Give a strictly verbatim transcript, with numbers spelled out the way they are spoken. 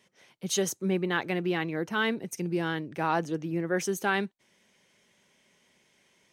It's just maybe not going to be on your time. It's going to be on God's or the universe's time.